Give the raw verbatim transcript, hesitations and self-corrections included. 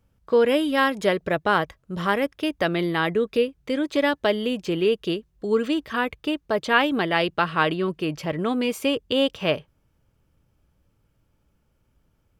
कोरैयार जलप्रपात भारत के तमिलनाडु के तिरुचिरापल्ली जिले के पूर्वी घाट के पचाईमलाई पहाड़ियों के झरनों में से एक है।